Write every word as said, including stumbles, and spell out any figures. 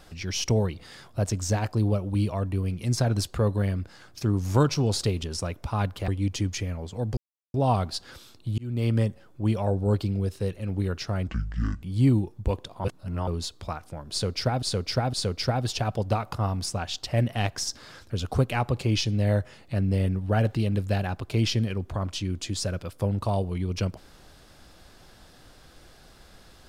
your story. That's exactly what we are doing inside of this program through virtual stages like podcasts or YouTube channels or blogs. You name it, we are working with it, and we are trying to get you booked on those platforms. So Travis, so Travis, so travis chappell dot com slash ten X. There's a quick application there, and then right at the end of that application, it'll prompt you to set up a phone call where you will jump